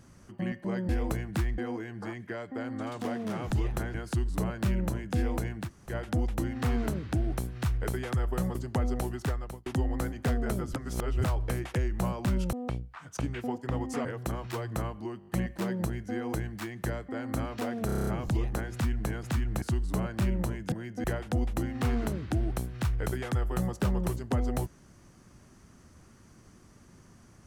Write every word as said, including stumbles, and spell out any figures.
Пик лайк делаем день, делаем день, катаем на байк, на блок. На меня сук звонили, мы делаем как будто бы мили. Это я на эф эм, этим пальцем у виска, на по-другому, на никогда это сам ты сожрал. Эй, эй, малыш, скинь мне фотки на WhatsApp. На блок, на блок, клик лайк, мы делаем день, катаем на байк, на блок. На стиль, мне стиль, мне сук звонили, мы, мы как будто бы мили. Это я на эф эм, мы крутим пальцем у